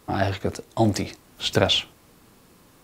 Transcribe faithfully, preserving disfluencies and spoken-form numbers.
maar eigenlijk het anti-stress.